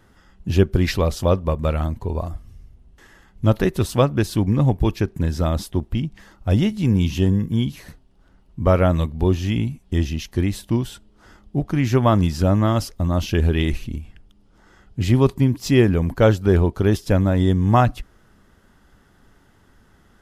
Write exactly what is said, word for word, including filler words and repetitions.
že prišla svadba baránková. Na tejto svadbe sú mnohopočetné zástupy a jediný ženích, baránok Boží, Ježiš Kristus, ukrižovaný za nás a naše hriechy. Životným cieľom každého kresťana je mať